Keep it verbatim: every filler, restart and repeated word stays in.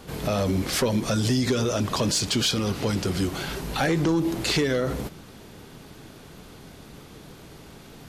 um, from a legal and constitutional point of view. I don't care